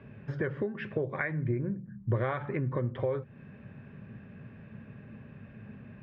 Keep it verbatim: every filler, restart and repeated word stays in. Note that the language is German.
Als der Funkspruch einging, brach im Kontroll